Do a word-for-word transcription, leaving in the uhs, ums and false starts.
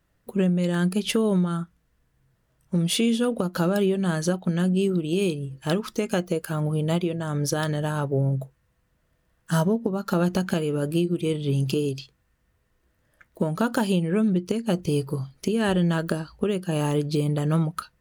kuremera nk'ekyoma. Omushaija ogu akaba ariyo naaza kunaga ihuri eri arikuteekateeka ngu haine ariyo naamuzaanira aha bwongo ahabw'okuba akaba atakareebaga ihuri eriri nk'eri. Kwonka akahindura omu biteekateeko tiyarinaga kureka yarigyenda n'omuka.